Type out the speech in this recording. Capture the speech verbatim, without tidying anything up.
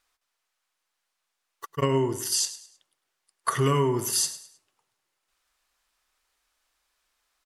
clothes, clothes.